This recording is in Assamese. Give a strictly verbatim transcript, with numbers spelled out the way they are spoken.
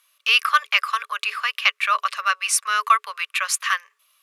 এইখন এখন অতিশয় ক্ষেত্ৰ অথবা বিস্ময়কৰ পবিত্ৰ স্থান।